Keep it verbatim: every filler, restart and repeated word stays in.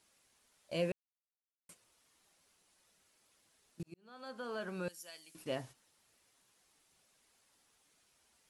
Evet, Yunan adaları mı özellikle?